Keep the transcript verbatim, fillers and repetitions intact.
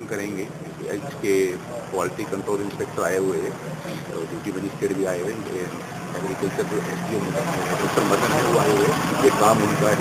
करेंगे एच के quality control inspector आए हुए हैं, तो ड्यूटी मजिस्ट्रेट भी आए हुए हैं, एग्रीकल्चर जो संवर्धन है वो आए हुए हैं, ये काम उनका है।